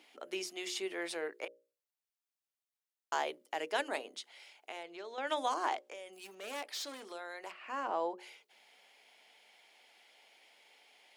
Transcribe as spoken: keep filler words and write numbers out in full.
these new shooters are at a gun range, and you'll learn a lot, and you may actually learn how